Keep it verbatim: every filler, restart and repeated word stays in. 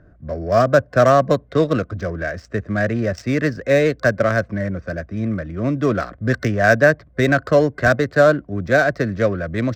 بوابة ترابط تغلق جولة استثمارية سيريز A قدرها اثنين وثلاثين مليون دولار بقيادة بيناكل كابيتال، وجاءت الجولة بمشاركة